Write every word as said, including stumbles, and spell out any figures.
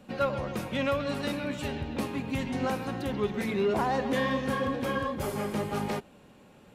Lord, you know this English ship will be getting lots of tip with green lightning.